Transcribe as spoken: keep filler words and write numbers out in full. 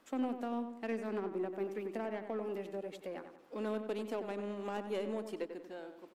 și o notă rezonabilă pentru intrarea acolo unde își dorește ea. Uneori părinții au mai mari emoții decât